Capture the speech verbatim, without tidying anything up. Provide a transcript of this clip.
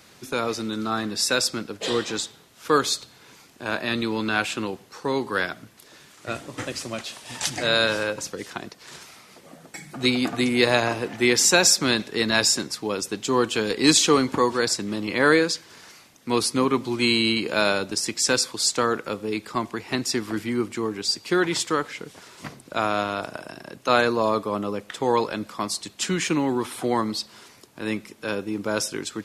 two thousand nine assessment of Georgia's first uh, annual national program. Uh, oh, thanks so much. Uh, that's very kind. The the uh, the assessment, in essence, was that Georgia is showing progress in many areas, most notably uh, the successful start of a comprehensive review of Georgia's security structure, uh, dialogue on electoral and constitutional reforms. I think uh, the ambassadors were